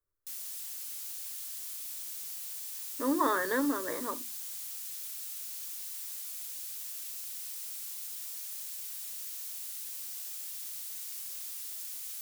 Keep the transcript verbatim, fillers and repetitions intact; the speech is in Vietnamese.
Đúng rồi, nếu mà bạn học